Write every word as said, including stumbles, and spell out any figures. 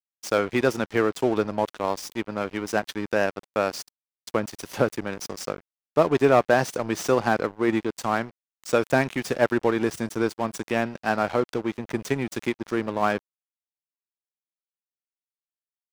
So he doesn't appear at all in the modcast, even though he was actually there for the first twenty to thirty minutes or so. But we did our best, and we still had a really good time. So thank you to everybody listening to this once again, and I hope that we can continue to keep the dream alive